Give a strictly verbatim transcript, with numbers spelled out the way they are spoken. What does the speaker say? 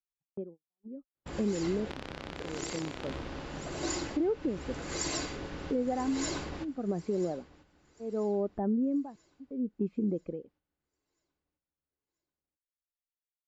hacer un cambio en el método de prevención histórica. Creo que esto les dará mucha información nueva, pero también bastante difícil de creer.